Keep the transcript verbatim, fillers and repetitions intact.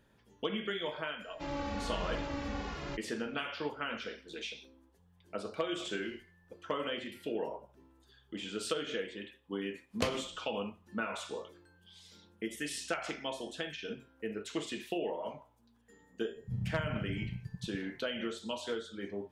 When you bring your hand up from the side, it's in the natural handshake position, as opposed to the pronated forearm, which is associated with most common mouse work. It's this static muscle tension in the twisted forearm that can lead to dangerous musculoskeletal